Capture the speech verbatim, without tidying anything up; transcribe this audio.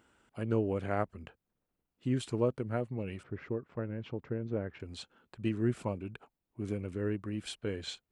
I know what happened. He used to let them have money for short financial transactions to be refunded within a very brief space.